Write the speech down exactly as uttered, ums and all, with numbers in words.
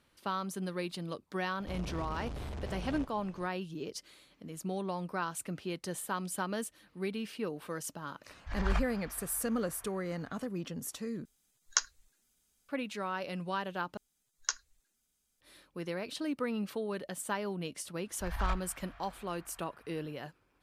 Farms in the region look brown and dry, but they haven't gone grey yet, and there's more long grass compared to some summers, ready fuel for a spark. And we're hearing it's a similar story in other regions too. Pretty dry in Wairarapa, where they're actually bringing forward a sale next week so farmers can offload stock earlier.